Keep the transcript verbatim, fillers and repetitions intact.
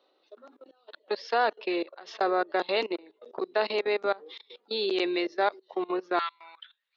rusake asaba gahene kudahebeba yiyemeza kumuzamura